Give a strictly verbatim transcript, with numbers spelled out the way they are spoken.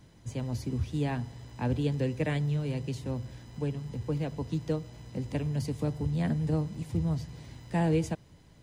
Hacíamos cirugía abriendo el cráneo y aquello, bueno, después de a poquito el término se fue acuñando y fuimos cada vez a